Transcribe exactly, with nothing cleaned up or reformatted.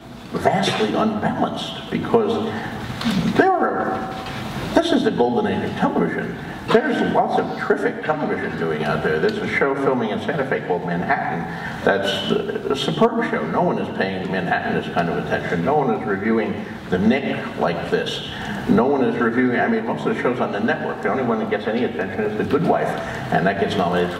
vastly unbalanced, because there are, this is the golden age of television. There's lots of terrific television doing out there. There's a show filming in Santa Fe called Manhattan that's a superb show. No one is paying Manhattan this kind of attention. No one is reviewing The Knick like this. No one is reviewing, I mean, most of the shows on the network, the only one that gets any attention is The Good Wife, and that gets nominated for